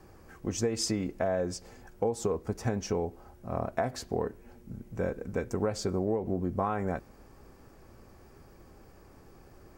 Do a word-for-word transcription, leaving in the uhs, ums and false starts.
which they see as also a potential uh, export, that, that the rest of the world will be buying that.